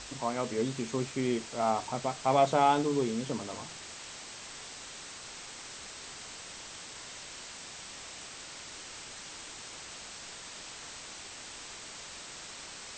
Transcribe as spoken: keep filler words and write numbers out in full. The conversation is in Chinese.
朋友，比如一起出去啊爬爬爬爬山、露露营什么的吗？